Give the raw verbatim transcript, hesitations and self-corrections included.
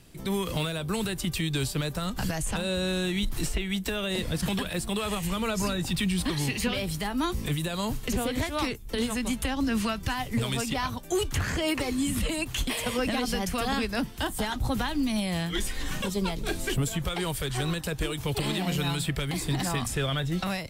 Nous, on a la blonde attitude ce matin. Ah bah ça. Euh, huit, c'est huit heures et... Est-ce qu'on doit, est-ce qu'on doit avoir vraiment la blonde attitude jusqu'au bout? Mais évidemment. Évidemment. C'est vrai que les auditeurs ne voient pas le non, regard si... outré d'Alizée qui te regarde non, toi, Bruno. C'est improbable, mais euh, oui, c'est génial. Je me suis pas vu en fait. Je viens de mettre la perruque pour tout vous dire, mais je ne me suis pas vu. C'est, c'est, c'est dramatique. Ouais.